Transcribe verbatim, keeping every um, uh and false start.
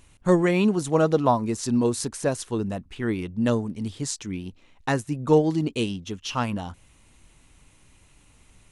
Her reign was one of the longest and most successful in that period, known in history as the Golden Age of China.